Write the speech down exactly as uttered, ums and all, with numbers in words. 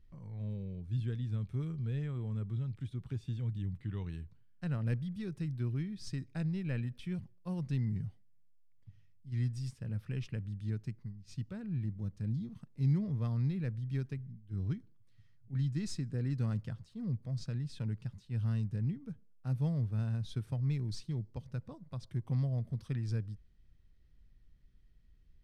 on visualise un peu, mais on a besoin de plus de précision, Guillaume Cullorier. Alors, la bibliothèque de rue, c'est amener la lecture hors des murs. Il existe à la Flèche la bibliothèque municipale, les boîtes à livres, et nous, on va emmener la bibliothèque de rue, où l'idée, c'est d'aller dans un quartier. On pense aller sur le quartier Rhin et Danube. Avant, on va se former aussi au porte-à-porte, parce que comment rencontrer les habitants ?